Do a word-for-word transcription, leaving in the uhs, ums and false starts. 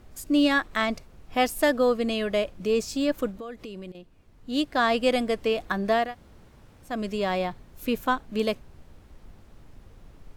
Bosnia and ഹെർസഗോവിനയുടെ ദേശീയ football ടീമിനെ ഈ കായികരംഗത്തെ അന്താരാഷ്ട്ര സമിതിയായ ഫിഫ വിലക്കി.